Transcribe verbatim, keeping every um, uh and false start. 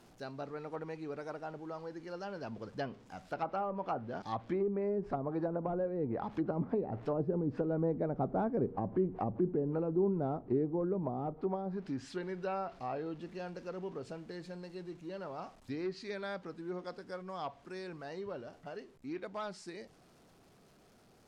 සැම්බර් වෙනකොට මේක ඉවර කර ගන්න පුළුවන් වේද කියලා දන්නේ දැන් මොකද දැන් ඇත්ත කතාව මොකද්ද අපි මේ සමග ජන බලවේගය අපි තමයි අත්වශයෙන්ම ඉස්සලා මේක ගැන කතා කරේ අපි අපි පෙන්නලා දුන්නා ඒගොල්ලෝ මාර්තු මාසේ තිස් වෙනිදා ආයෝජකයන්ට කරපු ප්‍රසන්ටේෂන් එකේදී කියනවා දේශීය ණය ප්‍රතිව්‍යුහගත කරනවා අප්‍රේල් මැයි වල හරි ඊට පස්සේ